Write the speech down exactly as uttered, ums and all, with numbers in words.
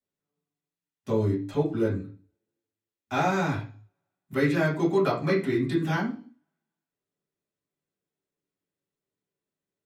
Tôi thốt lên. À, vậy ra cô có đọc mấy truyện trinh thám?